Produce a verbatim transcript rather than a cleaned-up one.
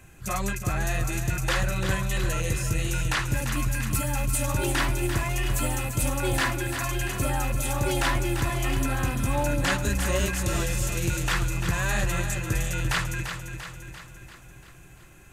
Call him five if you better learn your lesson. Another text message, not answering.